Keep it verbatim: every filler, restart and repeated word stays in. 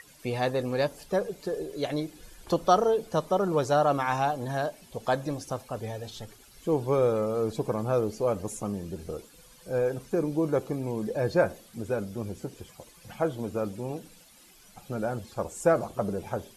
في هذا الملف يعني تضطر تضطر الوزارة معها أنها تقدم الصفقة بهذا الشكل؟ شوف شكرا، هذا السؤال في الصميم بالفعل. نختار نقول لك أنه الآجال مازال بدونها ست أشهر، الحج مازال بدونه، احنا الآن في الشهر السابع قبل الحج،